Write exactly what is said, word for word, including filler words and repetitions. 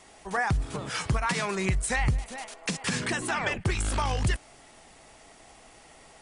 rap, but I only attack, cause I'm in beast mode.